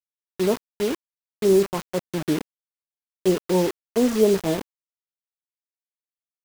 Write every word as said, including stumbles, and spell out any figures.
L'orphée finit par fatiguer et au onzième rang,